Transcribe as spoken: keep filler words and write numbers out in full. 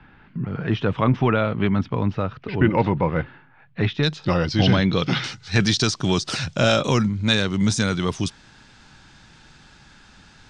echter Frankfurter, wie man es bei uns sagt. Ich bin Offenbacher. Echt jetzt? Ja, ja, sicher. Oh mein Gott, hätte ich das gewusst. Und naja, wir müssen ja nicht über Fußball